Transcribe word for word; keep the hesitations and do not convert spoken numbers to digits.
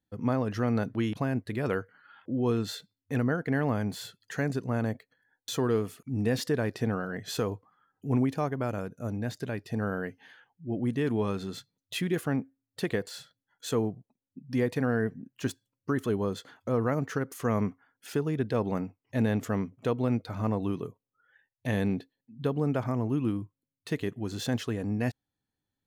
mileage run that we planned together was an American Airlines transatlantic sort of nested itinerary. So when we talk about a, a nested itinerary, what we did was is two different tickets. So the itinerary just briefly was a round trip from Philly to Dublin and then from Dublin to Honolulu. And Dublin to Honolulu ticket was essentially a nest